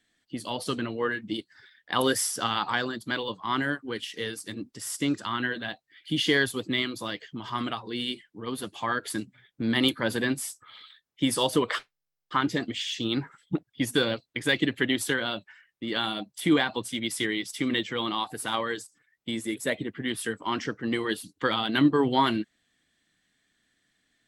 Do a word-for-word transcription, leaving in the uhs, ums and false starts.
He's also been awarded the Ellis uh, Island Medal of Honor, which is a distinct honor that he shares with names like Muhammad Ali, Rosa Parks, and many presidents. He's also a content machine. He's the executive producer of the uh, two Apple T V series, Two Minute Drill and Office Hours. He's the executive producer of Entrepreneurs for uh, number one